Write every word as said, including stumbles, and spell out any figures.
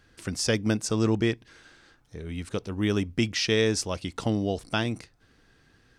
different segments a little bit. You've got the really big shares like your Commonwealth Bank.